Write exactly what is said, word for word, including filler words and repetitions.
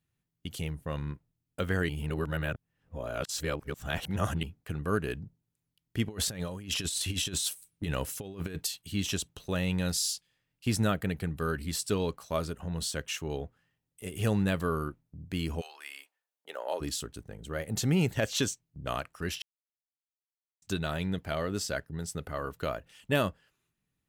He came from a very, you know, where my converted. People were saying, oh, he's just, he's just, you know, full of it. He's just playing us. He's not going to convert. He's still a closet homosexual. He'll never be holy, you know, all these sorts of things, right? And to me, that's just not Christian. Denying the power of the sacraments and the power of God. Now,